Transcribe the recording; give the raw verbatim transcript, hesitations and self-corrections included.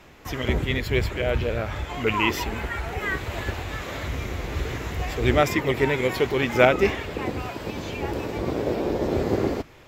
I malecchini sulle spiagge era bellissimo. Sono rimasti qualche negozio autorizzati.